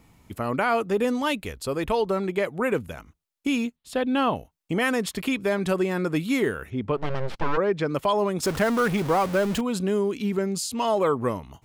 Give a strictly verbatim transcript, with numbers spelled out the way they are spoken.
He found out they didn't like it, so they told him to get rid of them. He said no. He managed to keep them till the end of the year. He put them in storage, and the following September he brought them to his new, even smaller room.